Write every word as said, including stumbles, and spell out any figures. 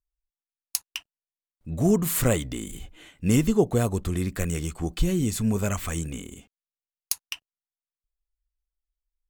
Good Friday nĩ thigũkũ ya gũtũririkania gĩkuũ kĩa Yesu mũtharabai-inĩ.